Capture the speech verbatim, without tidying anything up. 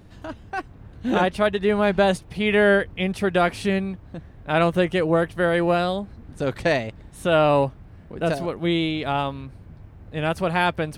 I tried to do my best Peter introduction. I don't think it worked very well. It's okay. So that's what we, um, and that's what happens